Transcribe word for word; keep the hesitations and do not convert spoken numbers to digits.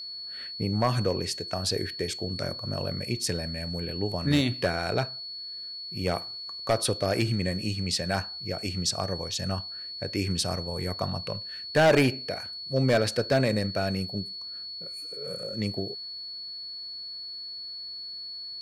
niin mahdollistetaan se yhteiskunta, joka me olemme itsellemme ja muille luvanneet niin. täällä. Ja katsotaan ihminen ihmisenä ja ihmisarvoisena, ja että ihmisarvo on jakamaton. Tämä riittää. Mun mielestä tän enempää niin kuin, niin kuin